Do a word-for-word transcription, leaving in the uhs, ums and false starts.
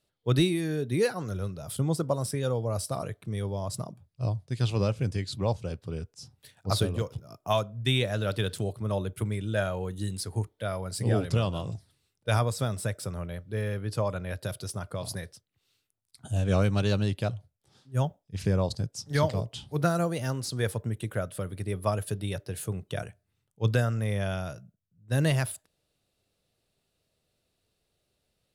Och det är ju det är annorlunda. För du måste balansera och vara stark med att vara snabb. Ja, det kanske var därför det inte gick så bra för dig på det. Alltså, jag, ja, det eller att det är två komma noll i promille och jeans och skjorta och en cigarr. Otränad. Det här var svensexan, hörni. Det, vi tar den i ett eftersnack-avsnitt. Ja. Vi har ju Maria Mikael. Ja. I flera avsnitt, ja, såklart. Och där har vi en som vi har fått mycket cred för, vilket är Varför dieter funkar. Och den är, den är häftig.